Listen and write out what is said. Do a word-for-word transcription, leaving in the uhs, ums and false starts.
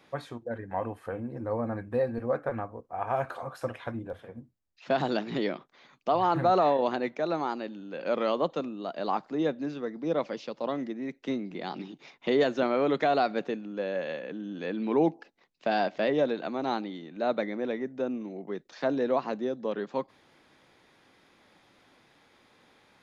مشي وجري معروف، فاهمني؟ لو انا متضايق دلوقتي انا ببقى هك- هكسر الحديده، فاهمني؟ فعلا ايوه. طبعا بقى لو هنتكلم عن ال- الرياضات ال- العقليه بنسبه كبيره، فالشطرنج دي الكينج يعني. هي زي ما بيقولوا كده لعبه ال- ال- الملوك. ف- فهي للامانه يعني لعبه جميله جدا، وبتخلي الواحد يقدر يفكر